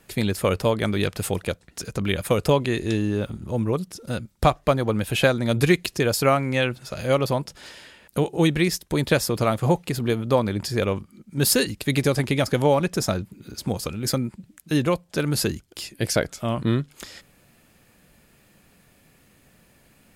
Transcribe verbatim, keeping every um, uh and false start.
kvinnligt företagande och hjälpte folk att etablera företag i, i området. Pappan jobbade med försäljning av dryck till restauranger, så här, öl och sånt. Och, och i brist på intresse och talang för hockey så blev Daniel intresserad av musik, vilket jag tänker är ganska vanligt i sådana här småstäder. Liksom idrott eller musik. Exakt. Ja. Mm.